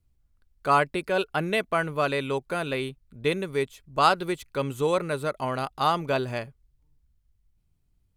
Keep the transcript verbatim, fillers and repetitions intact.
Cortical ਅੰਨ੍ਹੇਪਣ ਵਾਲੇ ਲੋਕਾਂ ਲਈ ਦਿਨ ਵਿੱਚ ਬਾਅਦ ਵਿੱਚ ਕਮਜ਼ੋਰ ਨਜ਼ਰ ਆਉਣਾ ਆਮ ਗੱਲ ਹੈ।